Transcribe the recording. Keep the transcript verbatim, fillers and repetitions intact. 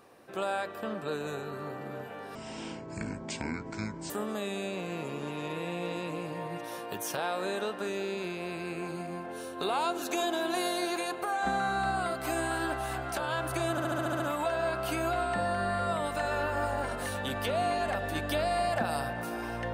Black and blue, you take it from me. It's how it'll be. Love's gonna leave you broken. Time's gonna work you over. You get up, you get up.